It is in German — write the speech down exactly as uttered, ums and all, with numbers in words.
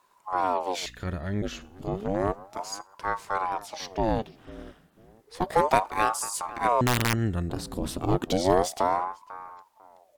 wie ich gerade angesprochen habe, dass der Förderer zerstört. So kommt dann eins zum anderen, dann das große Ork-Desaster.